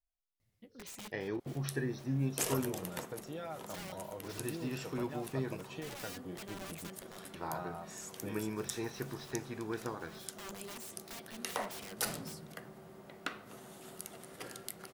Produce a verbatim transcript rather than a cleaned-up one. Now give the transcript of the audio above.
Эй, уж тридцать девять статья, там, тридцать девять foi o governo. Vada, uma emergência por setenta e duas horas.